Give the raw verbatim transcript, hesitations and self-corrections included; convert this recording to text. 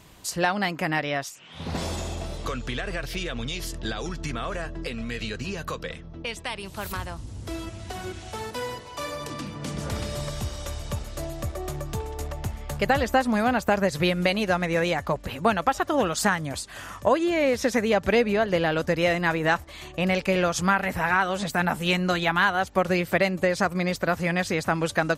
La una en Canarias. Con Pilar García Muñiz, la última hora en Mediodía COPE. Estar informado. ¿Qué tal estás? Muy buenas tardes. Bienvenido a Mediodía COPE. Bueno, pasa todos los años. Hoy es ese día previo al de la Lotería de Navidad en el que los más rezagados están haciendo llamadas por diferentes administraciones y están buscando